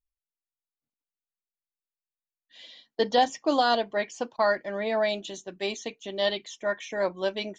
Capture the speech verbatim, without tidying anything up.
The Desquelada breaks apart and rearranges the basic genetic structure of living